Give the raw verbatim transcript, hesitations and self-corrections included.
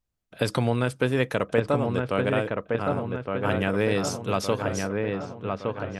Es como una especie de Es carpeta como donde una tú especie de agra- carpeta ah, donde tú agra- añades ah, las hojas. añades las hojas.